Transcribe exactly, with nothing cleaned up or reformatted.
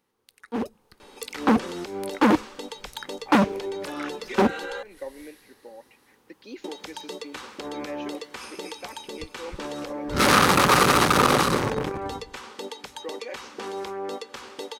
Government report. The key focus has been to measure the impact in terms of projects.